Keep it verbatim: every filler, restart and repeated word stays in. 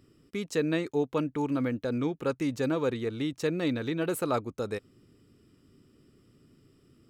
A T P Chennai open ಟೂರ್ನಮೆಂಟ್ಅನ್ನು ಪ್ರತಿ ಜನವರಿಯಲ್ಲಿ ಚೆನ್ನೈನಲ್ಲಿ ನಡೆಸಲಾಗುತ್ತದೆ.